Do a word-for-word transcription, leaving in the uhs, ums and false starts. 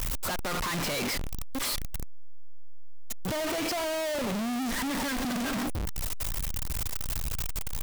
That's our pancake. Perfect.